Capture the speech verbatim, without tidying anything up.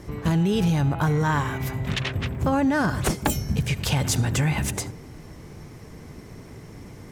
I need him alive. Or not, if you catch my drift.